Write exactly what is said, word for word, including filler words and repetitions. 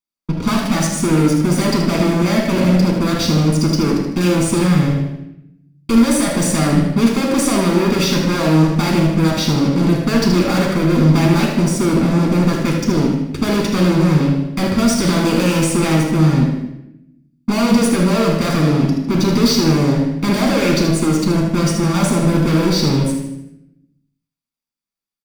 A podcast series presented by the American Anti-Corruption Institute, A A C I. In this episode, we focus on the leadership role in fighting corruption and refer to the article written by Mike Massoud on November fifteenth, twenty twenty-one, and posted on the A A C I's blog. While it is the role of government, the judiciary, and other agencies to enforce laws and regulations,